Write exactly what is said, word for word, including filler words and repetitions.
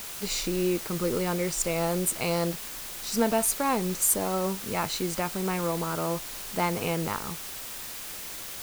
she completely understands, and she's my best friend. So yeah, she's definitely my role model then and now.